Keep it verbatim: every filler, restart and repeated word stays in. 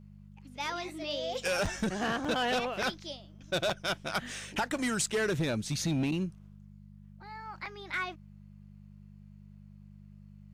That was me. Freaking. How come you were scared of him? Does he seem mean? Well, I mean, I've